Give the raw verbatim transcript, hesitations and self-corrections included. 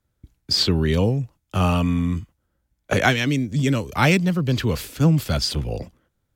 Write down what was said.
surreal. Um, I, I mean, you know, I had never been to a film festival